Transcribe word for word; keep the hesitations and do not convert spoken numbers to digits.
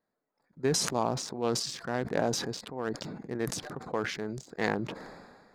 This loss was described as historic in its proportions and